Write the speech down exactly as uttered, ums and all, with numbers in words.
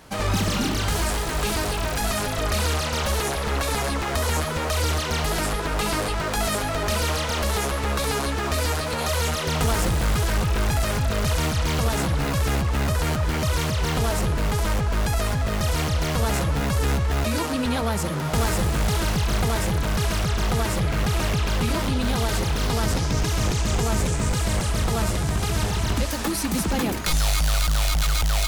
Лазером, лазером, лазером, лазером. Ёбни меня лазером, лазером, лазером, лазером. Это гуси беспорядка.